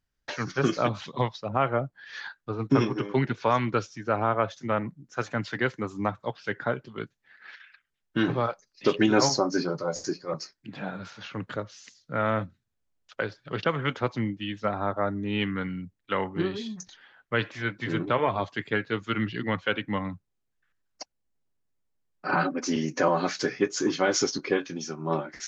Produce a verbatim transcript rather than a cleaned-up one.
schon fest auf, auf Sahara. Da sind ein paar gute Punkte, vor allem, dass die Sahara, stimmt dann, das hatte ich ganz vergessen, dass es nachts auch sehr kalt wird. Hm. Aber ich glaube, minus zwanzig oder dreißig Grad. Ja, das ist schon krass. Äh, ich weiß nicht. Aber ich glaube, ich würde trotzdem die Sahara nehmen, glaube ich. Hm. Weil ich diese, diese hm. dauerhafte Kälte würde mich irgendwann fertig machen. Aber die dauerhafte Hitze, ich weiß, dass du Kälte nicht so magst.